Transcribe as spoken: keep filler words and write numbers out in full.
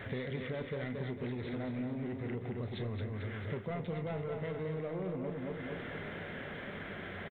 e riflettere anche su quelli che saranno i numeri per l'occupazione. Per quanto riguarda la perdita del lavoro,